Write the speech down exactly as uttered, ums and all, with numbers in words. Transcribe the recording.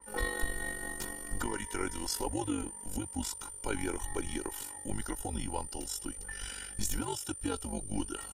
Говорит Радио Свобода, выпуск «Поверх барьеров». У микрофона Иван Толстой. С девяносто пятого года